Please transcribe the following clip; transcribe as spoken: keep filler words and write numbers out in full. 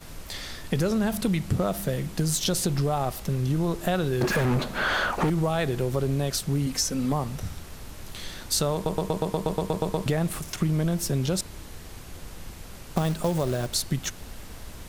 It doesn't have to be perfect, this is just a draft and you will edit it and rewrite it over the next weeks and months. So again for three minutes and just find overlaps between